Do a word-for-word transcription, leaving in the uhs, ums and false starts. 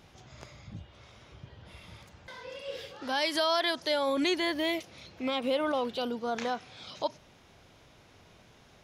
Guys और उत्ते on नहीं दे दे मैं फिर व्लॉग चालू कर लिया।